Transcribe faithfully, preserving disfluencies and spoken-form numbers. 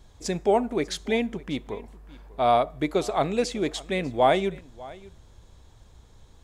It's important to explain to people uh, because unless you explain why you